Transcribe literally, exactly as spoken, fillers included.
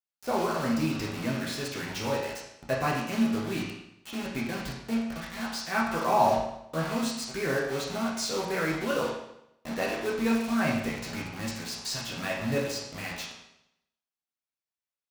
So well indeed did the younger sister enjoy it, that by the end of the week she had begun to think perhaps after all her host's spirit was not so very blue, and that it would be a fine thing to be the mistress of such a magnificent mansion.